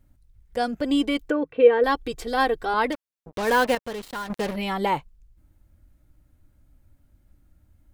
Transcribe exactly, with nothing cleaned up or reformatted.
Company दे धोखे आह्‌ला पिछला रिकार्ड बड़ा गै परेशान करने आह्‌ला ऐ।